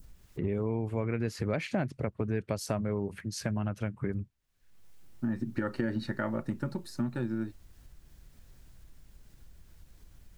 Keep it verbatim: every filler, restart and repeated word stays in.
Eu vou agradecer bastante para poder passar meu fim de semana tranquilo. Mas pior que a gente acaba, tem tanta opção que às vezes